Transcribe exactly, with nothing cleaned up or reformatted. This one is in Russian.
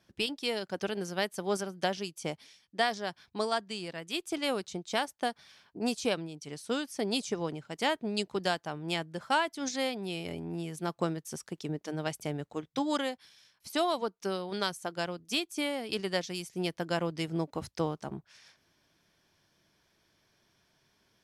ступеньки, которая называется возраст дожития. Даже молодые родители очень часто ничем не интересуются, ничего не хотят, никуда там не отдыхать уже, не, не знакомиться с какими-то новостями культуры. Все, вот у нас огород, дети, или даже если нет огорода и внуков, то там